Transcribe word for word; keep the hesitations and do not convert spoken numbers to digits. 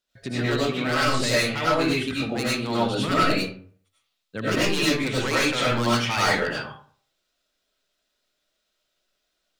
and you're looking around saying, how are these people making all this money? They're making it because rates are much higher now.